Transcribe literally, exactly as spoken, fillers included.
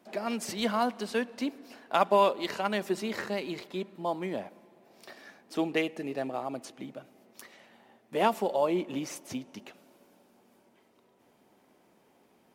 ganz einhalten sollte. Aber ich kann euch versichern, ich gebe mir Mühe, um dort in diesem Rahmen zu bleiben. Wer von euch liest Zeitung?